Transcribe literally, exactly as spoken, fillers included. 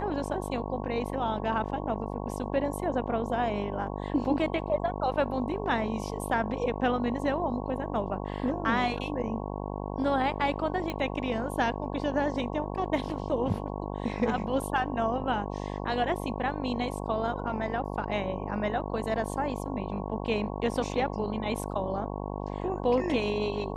até hoje eu sou assim, eu comprei, sei lá, uma garrafa nova, eu fico super ansiosa pra usar ela, porque ter coisa nova é bom demais, sabe? Eu, pelo menos eu amo coisa nova. Não, Aí, também. não é? Aí quando a gente é criança, a conquista da gente é um caderno novo, a bolsa nova. Agora, assim, pra mim, na escola, a melhor, fa- é, a melhor coisa era só isso mesmo, porque eu sofria Oxente. bullying na escola, Por quê? porque